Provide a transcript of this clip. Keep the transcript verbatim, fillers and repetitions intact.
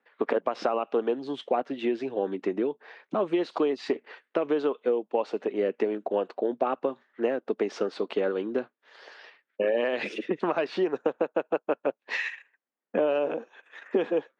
Eu quero passar lá pelo menos uns quatro dias em Roma, entendeu? Talvez conhecer, talvez eu, eu possa ter, é, ter um encontro com o Papa, né? Tô pensando se eu quero ainda. É, imagina. É.